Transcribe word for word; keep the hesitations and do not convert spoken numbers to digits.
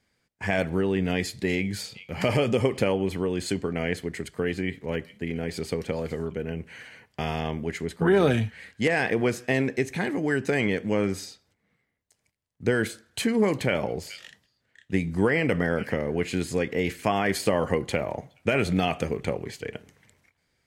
had really nice digs. Uh, the hotel was really super nice, which was crazy. Like the nicest hotel I've ever been in, um, which was crazy. Really? Yeah, it was. And it's kind of a weird thing. It was, there's two hotels. The Grand America, which is like a five-star hotel. That is not the hotel we stayed in.